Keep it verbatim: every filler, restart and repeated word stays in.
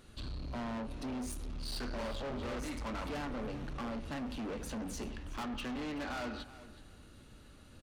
of this gathering. I thank you, Excellency. همچنین از